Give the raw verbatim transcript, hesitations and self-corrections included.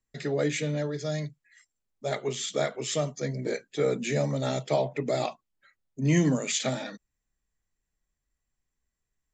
evacuation and everything. That was that was something that uh, Jim and I talked about numerous times.